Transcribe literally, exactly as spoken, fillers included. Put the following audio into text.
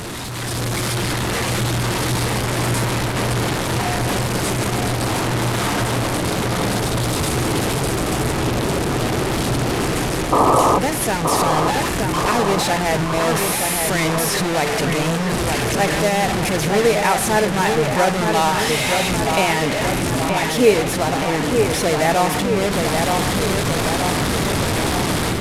That sounds fun. I wish I had more friends who like to game like that, because really outside of my brother-in-law and my kids, well, I don't play that often with, play that often with.